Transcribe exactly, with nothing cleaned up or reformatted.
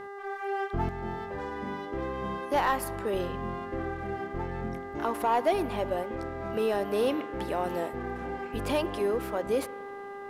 Let us pray. Our Father in heaven, may your name be honored. We thank you for this